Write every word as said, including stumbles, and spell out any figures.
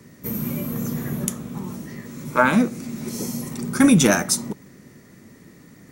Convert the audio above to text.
Alright. Creamy Jacks.